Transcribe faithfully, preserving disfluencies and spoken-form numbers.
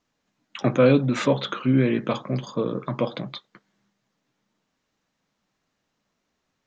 En période de forte crue, elle est par contre euh, importante.